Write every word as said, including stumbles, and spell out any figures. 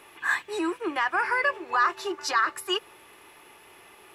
You've never heard of Wacky Jaxie?